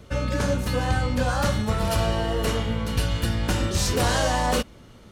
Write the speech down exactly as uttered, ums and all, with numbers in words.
A good friend of mine.